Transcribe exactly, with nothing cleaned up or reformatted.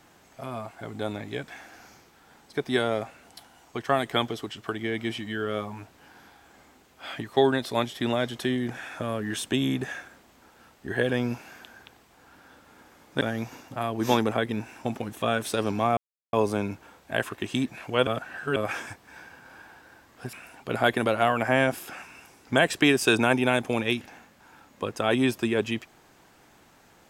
Uh, haven't done that yet. It's got the uh, electronic compass, which is pretty good. It gives you your um, your coordinates, longitude, latitude, uh, your speed, your heading. Thing. Uh, we've only been hiking one point five seven miles in Africa heat weather. Uh, but hiking about an hour and a half. Max speed it says ninety-nine point eight, but I used the uh, G P S.